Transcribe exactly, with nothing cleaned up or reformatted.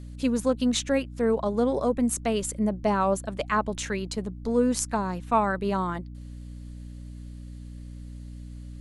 He was looking straight through a little open space in the boughs of the apple tree to the blue sky far beyond.